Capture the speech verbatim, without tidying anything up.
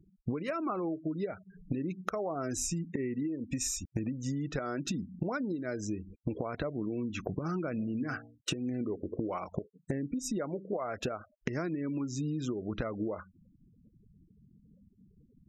bwe lyamala okulya ne likka wansi eri empisi ne ligiyita nti, "Mwannyinaze, nkwata bulungi kubanga nnina kye ŋŋenda okukuwaako." Empisi yamukwata era n'emuziyiza obutagwa.